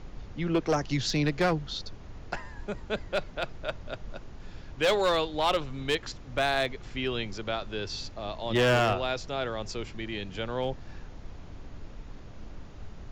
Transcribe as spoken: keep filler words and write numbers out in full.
You look like you've seen a ghost. There were a lot of mixed bag feelings about this uh, on yeah. Twitter last night or on social media in general.